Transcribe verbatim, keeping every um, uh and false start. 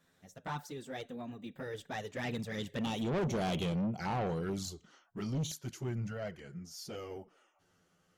As the prophecy was right, the one will be purged by the dragon's rage, but not your dragon, ours. Release the twin dragons. So